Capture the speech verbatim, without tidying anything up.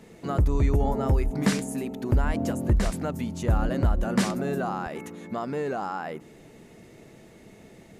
Now do you wanna with me sleep tonight? Ciasny czas na bicie, ale nadal mamy light, mamy light.